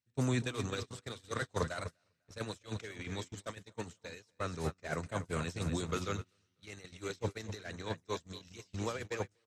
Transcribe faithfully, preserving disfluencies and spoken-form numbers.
Fue muy de los nuestros que nos hizo recordar esa emoción que vivimos justamente con ustedes cuando quedaron campeones en Wimbledon y en el U S Open del año dos mil diecinueve. Pero